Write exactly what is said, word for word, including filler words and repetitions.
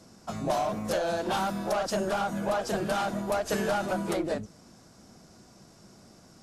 บอกเธอนักว่าฉันรักว่าฉันรักว่าฉันรักและเพียงแต่